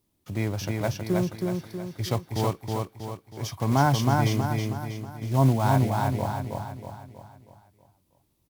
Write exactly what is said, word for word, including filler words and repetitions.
évesek lettünk, és akkor, és akkor második januárjában